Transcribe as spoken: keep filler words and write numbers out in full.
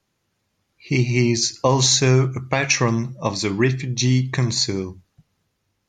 He is also a patron of the Refugee Council.